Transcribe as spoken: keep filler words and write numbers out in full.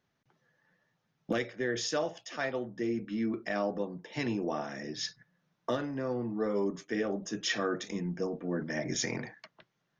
Like their self-titled debut album "Pennywise", "Unknown Road" failed to chart in Billboard magazine.